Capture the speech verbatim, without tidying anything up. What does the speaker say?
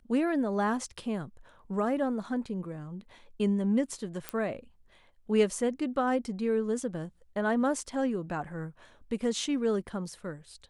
We are in the last camp, right on the hunting ground, in the midst of the fray. We have said goodbye to dear Elizabeth, and I must tell you about her, because she really comes first.